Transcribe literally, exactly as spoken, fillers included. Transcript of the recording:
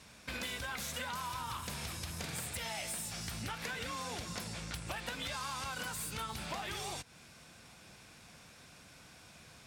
Ни дождя. Здесь, на краю, в этом яростном бою